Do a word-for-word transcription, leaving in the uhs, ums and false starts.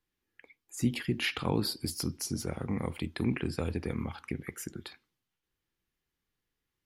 Sigrid Strauß ist sozusagen auf die dunkle Seite der Macht gewechselt.